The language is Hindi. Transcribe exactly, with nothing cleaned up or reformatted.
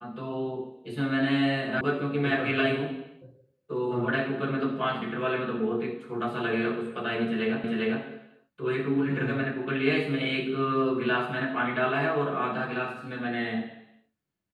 तो इसमें मैंने कुकर, क्योंकि मैं अकेला ही हूँ, तो बड़े कुकर में तो पाँच लीटर वाले में तो बहुत ही छोटा सा लगेगा, कुछ पता ही नहीं चलेगा चलेगा तो एक टू लीटर का मैंने कुकर लिया। इसमें एक गिलास मैंने पानी डाला है और आधा गिलास में मैंने